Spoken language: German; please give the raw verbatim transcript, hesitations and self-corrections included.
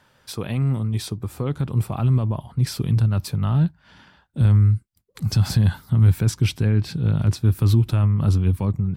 so eng und nicht so bevölkert und vor allem aber auch nicht so international. Ähm, das haben wir festgestellt, als wir versucht haben, also wir wollten